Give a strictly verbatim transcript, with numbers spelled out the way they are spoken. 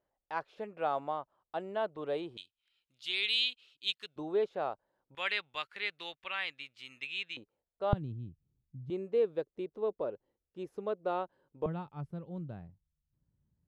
Action drama Annadurai ही, जेह्ड़ी इक दुए शा बड़े बक्खरे दो भ्राएं दी जिंदगी दी क्हानी ही जिं'दे व्यक्तित्व पर किस्मत दा बड़ा असर होंदा ऐ।